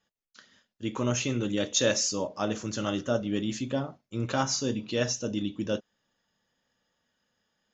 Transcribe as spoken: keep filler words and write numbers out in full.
riconoscendogli accesso alle funzionalità di verifica, incasso e richiesta di liquidazione.